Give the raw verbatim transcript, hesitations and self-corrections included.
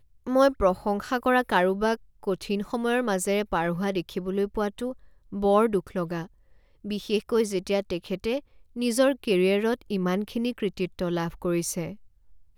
মই প্ৰশংসা কৰা কাৰোবাক কঠিন সময়ৰ মাজেৰে পাৰ হোৱা দেখিবলৈ পোৱাটো বৰ দুখলগা, বিশেষকৈ যেতিয়া তেখেতে নিজৰ কেৰিয়াৰত ইমানখিনি কৃতিত্ব লাভ কৰিছে।